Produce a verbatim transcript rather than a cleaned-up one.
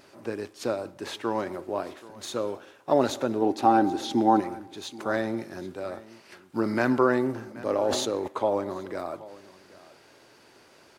that it's uh, destroying of life. And so I want to spend a little time this morning just praying and uh, remembering, but also calling on God.